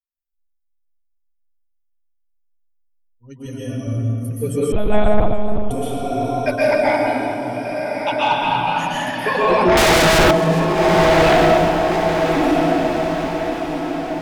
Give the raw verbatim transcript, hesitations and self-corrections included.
Oye,